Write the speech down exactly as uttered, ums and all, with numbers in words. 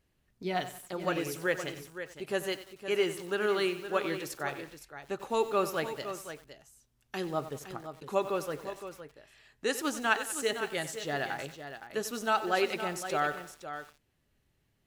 Yes, and yes. what is written, what is written. Because it because it is literally, it is literally what you're describing. What you're describing. The quote goes, the like, quote this. goes like this. I love this part. Love this the quote goes like this. Goes like this. This was not this Sith was not against, Sith Jedi. against Jedi. This was not this light, was not against, light dark. against dark.